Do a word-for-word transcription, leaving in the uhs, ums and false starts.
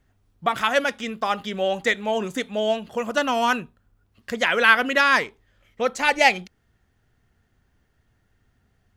บังคับให้มากินตอนกี่โมงเจ็ดโมงถึงสิบโมงคนเขาจะนอนขยายเวลากันไม่ได้รสชาติแย่ง